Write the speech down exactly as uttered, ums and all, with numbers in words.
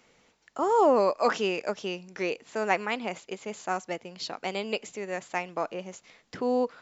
Oh, okay, okay, great. So like mine has it says Sal's betting shop and then next to the signboard it has two